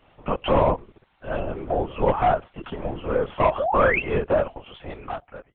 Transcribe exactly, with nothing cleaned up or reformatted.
دو تا موضوع هست. یکی موضوع ساختاریه در خصوص این مطلبی